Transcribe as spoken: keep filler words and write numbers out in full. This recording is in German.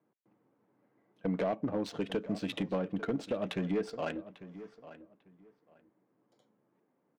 Im Gartenhaus richteten sich die beiden Künstlerateliers ein.